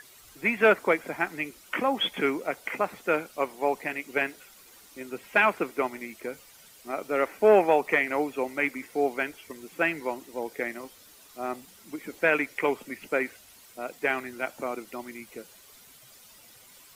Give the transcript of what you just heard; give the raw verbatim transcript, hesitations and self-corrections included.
These earthquakes are happening close to a cluster of volcanic vents in the south of Dominica. Uh, there are four volcanoes, or maybe four vents from the same vol volcanoes, um, which are fairly closely spaced uh, down in that part of Dominica.